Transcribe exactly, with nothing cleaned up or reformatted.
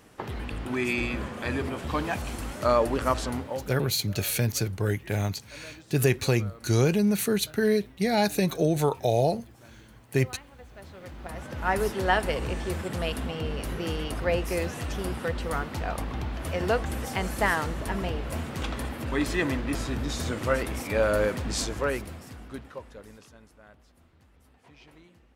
with a little bit of cognac. Uh, we have some. There were some defensive breakdowns. Did they play good in the first period? Yeah, I think overall they. P- I would love it if you could make me the Grey Goose tea for Toronto. It looks and sounds amazing. Well, you see, I mean, this this is a very uh, this is a very good cocktail in the sense that usually